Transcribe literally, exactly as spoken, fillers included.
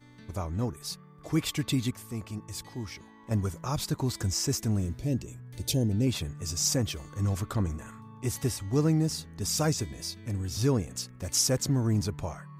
without notice. Quick strategic thinking is crucial, and with obstacles consistently impending, determination is essential in overcoming them. It's this willingness, decisiveness, and resilience that sets Marines apart.